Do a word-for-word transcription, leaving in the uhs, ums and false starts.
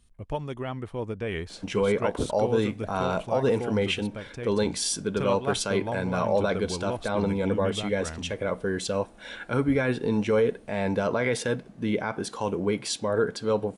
Upon the ground before the dais, enjoy all, all the, the uh, all the information, the, the links to the developer site, and uh, all that good stuff down in the underbar, so you guys can check it out for yourself. I hope you guys enjoy it, and uh, like I said, the app is called Wake Smarter. It's available